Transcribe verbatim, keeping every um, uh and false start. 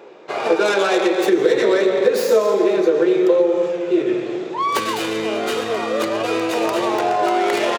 Because I like it too. Anyway, this song has a rainbow in it.